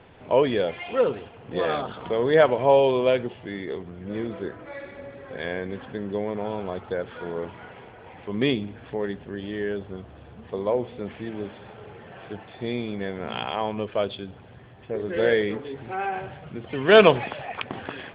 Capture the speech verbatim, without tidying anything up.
Oh, yes. Really? Yeah. Wow. So we have a whole legacy of music, and it's been going on like that for, for me, forty-three years, and for Lo since he was fifteen, and I don't know if I should tell his age. Mister Reynolds.